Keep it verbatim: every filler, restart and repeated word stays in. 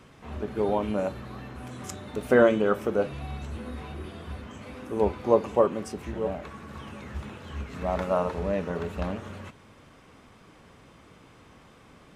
that go on the the fairing there for the, the little glove compartments, if you will. Yeah. Routed out of the way of everything.